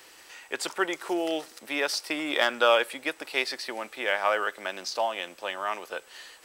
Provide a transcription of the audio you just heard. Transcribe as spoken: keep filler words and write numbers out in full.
It's a pretty cool V S T, and uh, if you get the K sixty-one P, I highly recommend installing it and playing around with it.